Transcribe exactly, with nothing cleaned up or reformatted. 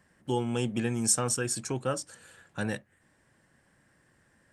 olmayı bilen insan sayısı çok az. Hani